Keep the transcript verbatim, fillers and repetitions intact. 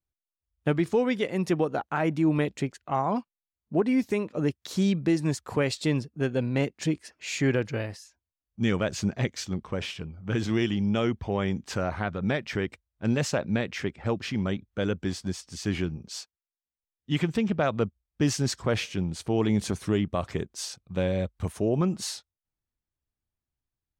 Now, before we get into what the ideal metrics are, what do you think are the key business questions that the metrics should address? Neil, that's an excellent question. There's really no point to have a metric unless that metric helps you make better business decisions. You can think about the business questions falling into three buckets. They're performance,